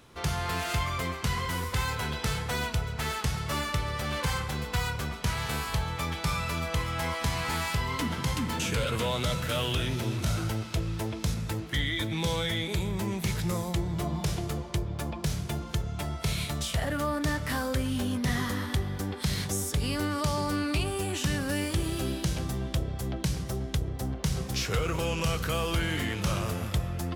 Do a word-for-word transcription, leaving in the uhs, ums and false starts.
Червона калина під моїм вікном, червона калина, символ мій живий, червона калина